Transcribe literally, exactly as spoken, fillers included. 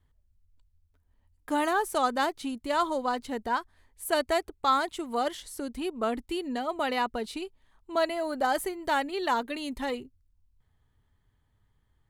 ઘણા સોદા જીત્યા હોવા છતાં સતત પાંચ વર્ષ સુધી બઢતી ન મળ્યા પછી મને ઉદાસીનતાની લાગણી થઈ.